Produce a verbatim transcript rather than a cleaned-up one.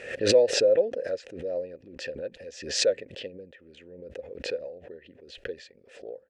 It is all settled, asked the valiant lieutenant, as his second came into his room at the hotel, where he was pacing the floor.